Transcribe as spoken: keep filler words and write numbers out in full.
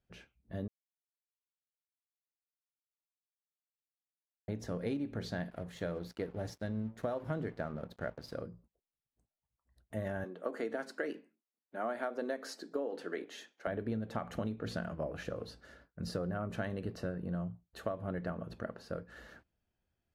And so eighty percent of shows get less than twelve hundred downloads per episode. And okay, that's great. Now I have the next goal to reach, try to be in the top twenty percent of all the shows. And so now I'm trying to get to, you know, twelve hundred downloads per episode.